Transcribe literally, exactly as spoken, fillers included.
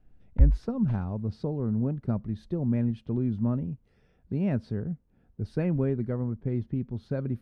And somehow the solar and wind companies still manage to lose money? The answer, the same way the government pays people seventy